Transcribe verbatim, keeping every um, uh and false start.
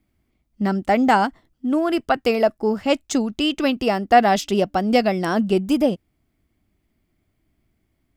ನಮ್ ತಂಡ ನೂರ ಇಪ್ಪತ್ತೇಳಕ್ಕೂ ಹೆಚ್ಚು ಟಿ ಟ್ವೆಂಟಿ ಅಂತಾರಾಷ್ಟ್ರೀಯ ಪಂದ್ಯಗಳ್ನ ಗೆದ್ದಿದೆ.